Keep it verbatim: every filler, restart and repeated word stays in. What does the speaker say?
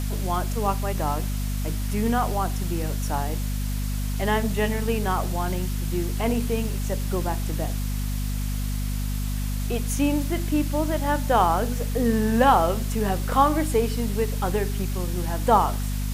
want to walk my dog. I do not want to be outside. And I'm generally not wanting to do anything except go back to bed. It seems that people that have dogs love to have conversations with other people who have dogs.